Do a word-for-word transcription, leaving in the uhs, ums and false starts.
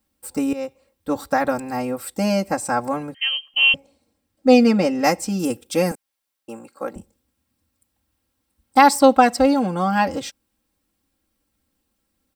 گفته دختران نیفته تصور میکنید بین ملتی یک جنس میکنید. در صحبت‌های اونا هر اشاره